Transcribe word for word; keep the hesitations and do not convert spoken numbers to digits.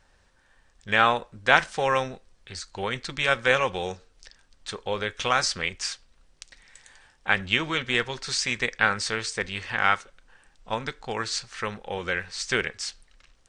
Now that forum is going to be available to other classmates, and you will be able to see the answers that you have on the course from other students.